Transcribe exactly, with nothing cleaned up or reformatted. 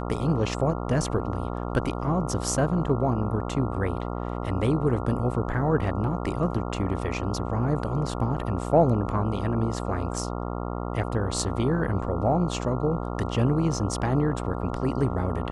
The English fought desperately, but the odds of seven to one were too great, and they would have been overpowered had not the other two divisions arrived on the spot and fallen upon the enemy's flanks. After a severe and prolonged struggle, the Genoese and Spaniards were completely routed.